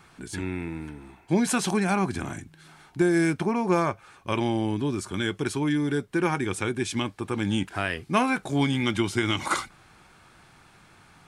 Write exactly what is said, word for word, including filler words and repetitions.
ですよ。本質はそこにあるわけじゃない。でところがあのどうですかね、やっぱりそういうレッテル貼りがされてしまったために、はい、なぜ後任が女性なのか